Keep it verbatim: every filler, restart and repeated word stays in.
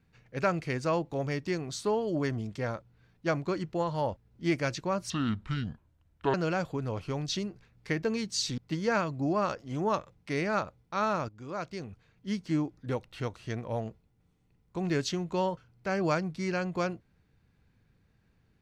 会当摕走公平顶所有的物件，也毋过一般吼，伊会甲一寡制品，等落来分互乡亲，摕转去饲猪啊、牛啊、羊啊、鸡啊、鸭啊、鹅啊等，以求陆续兴旺。讲到唱歌，台湾宜兰县